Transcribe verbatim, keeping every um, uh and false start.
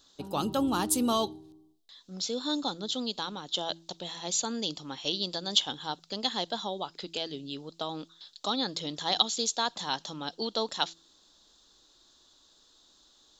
廣東話節目。唔少香港人都中意打麻雀，特別係喺新年同埋喜宴等等場合，更加係不可或缺嘅聯誼活動。港人團體 Aussie Starter 同埋 Udo Cafe